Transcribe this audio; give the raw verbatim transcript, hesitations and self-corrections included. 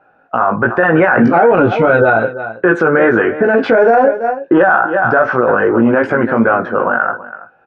Um, but then, yeah. You, I want to try that. It's amazing. Can I try that? Yeah, yeah, definitely. When you next time you come down to Atlanta.